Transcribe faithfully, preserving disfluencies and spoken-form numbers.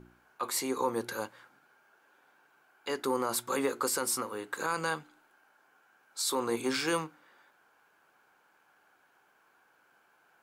аксиометра. Это у нас проверка сенсорного экрана, сонный режим,